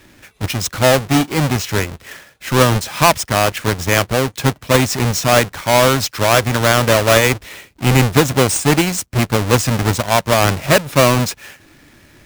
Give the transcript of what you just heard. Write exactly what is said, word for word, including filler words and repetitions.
which is called The Industry. Sharon's hopscotch, for example, took place inside cars driving around L A. In Invisible Cities, people listened to his opera on headphones.